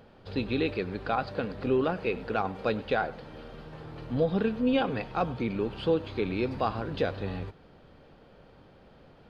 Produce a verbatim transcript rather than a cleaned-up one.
जिले के विकासखंड किलोला के ग्राम पंचायत मोहरिया में अब भी लोग शौच के लिए बाहर जाते हैं।